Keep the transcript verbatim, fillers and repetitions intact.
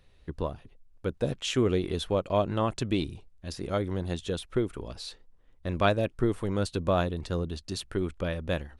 replied. But that surely is what ought not to be, as the argument has just proved to us, and by that proof we must abide until it is disproved by a better.